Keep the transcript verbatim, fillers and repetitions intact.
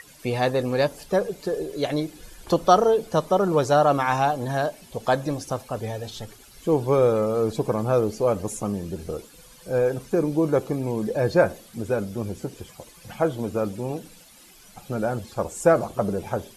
في هذا الملف يعني تضطر تضطر الوزارة معها أنها تقدم الصفقة بهذا الشكل؟ شوف شكرا، هذا السؤال في الصميم بالفعل. نختار نقول لك أنه الآجال مازال بدونها ست أشهر، الحج مازال بدونه احنا الآن في الشهر السابع قبل الحج،